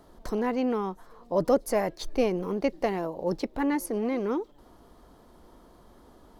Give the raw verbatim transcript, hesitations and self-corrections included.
隣のお父ちゃん来て飲んでたら落ちっぱなしねの。